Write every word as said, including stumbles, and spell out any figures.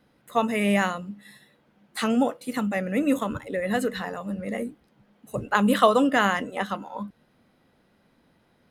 ความพยายามทั้งหมดที่ทำไปมันไม่มีความหมายเลยถ้าสุดท้ายแล้วมันไม่ได้ผลตามที่เขาต้องการอย่างเงี้ยค่ะหมอ